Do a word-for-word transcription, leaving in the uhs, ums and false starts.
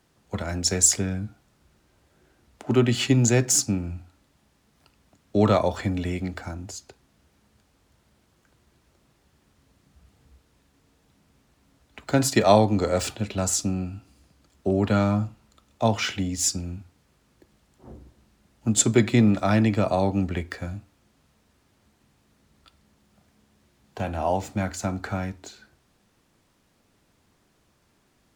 oder ein Sessel, wo du dich hinsetzen oder auch hinlegen kannst. Du kannst die Augen geöffnet lassen oder auch schließen und zu Beginn einige Augenblicke deine Aufmerksamkeit